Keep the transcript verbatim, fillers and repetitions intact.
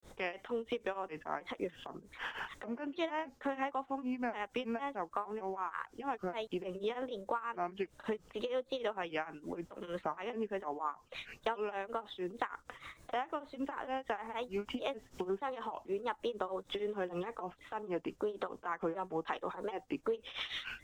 嘅通知俾我哋，就係七月份。咁跟住咧，佢喺嗰封 email 入邊咧就講咗話，因為佢係二零二一年關，諗住佢自己都知道係有人會動手，跟住佢就話有兩個選擇。第一個選擇咧就係喺 U T S 本身嘅學院入邊度轉去另一個新嘅 degree 度，但係佢又冇提到係咩 degree。